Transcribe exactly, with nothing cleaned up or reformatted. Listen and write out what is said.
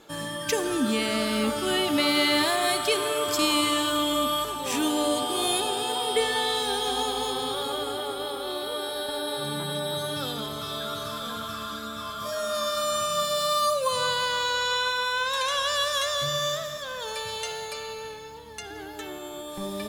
Trong về quê mẹ chính chiều ruột đau.